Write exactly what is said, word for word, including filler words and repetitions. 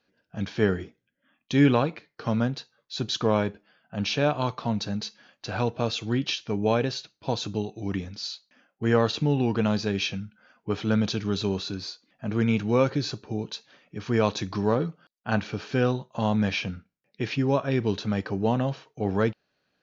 and Theory. Do like, comment, subscribe, and share our content to help us reach the widest possible audience. We are a small organization with limited resources, and we need workers' support if we are to grow and fulfill our mission. If you are able to make a one-off or regular